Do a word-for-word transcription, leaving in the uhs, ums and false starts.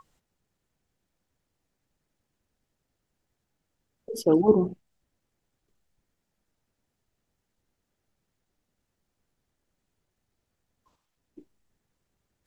Seguro.